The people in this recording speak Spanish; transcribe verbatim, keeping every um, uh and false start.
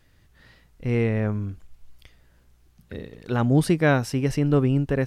Eh, eh, la música sigue siendo bien interesante.